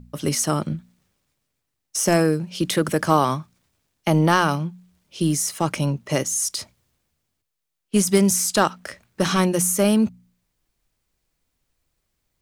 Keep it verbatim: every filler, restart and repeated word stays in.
lovely son. So he took the car, and now he's fucking pissed. He's been stuck behind the same